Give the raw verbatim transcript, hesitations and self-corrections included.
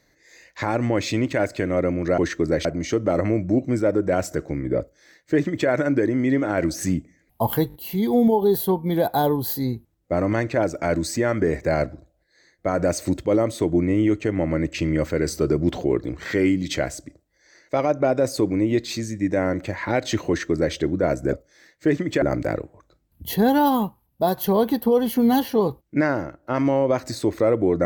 هر ماشینی که از کنارمون رد خوش گذشت میشد برامون بوق میزد و دست تکون میداد. فکر میکردم داریم میریم عروسی. آخه کی اون موقع صبح میره عروسی؟ برا من که از عروسی هم بهتر بود. بعد از فوتبالم صبحونه‌ایو که مامان کیمیا فرستاده بود خوردیم. خیلی چسبید. فقط بعد از صبحونه یه چیزی دیدم که هرچی خوش گذشته بود از دل فکر میکردم در آورد. چرا؟ بچه‌ها که طورشون نشد. نه، اما وقتی سفره رو بردم